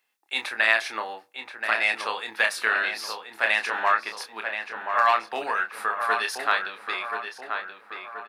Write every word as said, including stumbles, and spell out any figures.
international, international financial investors, financial, financial markets would, financial markets are on board for, for this kind of big, for this kind of big.